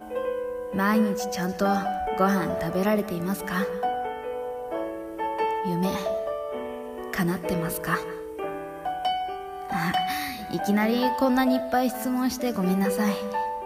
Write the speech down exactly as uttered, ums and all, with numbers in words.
毎日ちゃんとご飯食べられていますか？夢叶ってますか？あ、いきなりこんなにいっぱい質問してごめんなさい。